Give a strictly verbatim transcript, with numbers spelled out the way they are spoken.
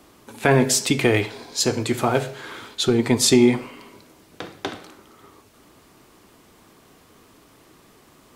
Fenix T K seventy-five. So you can see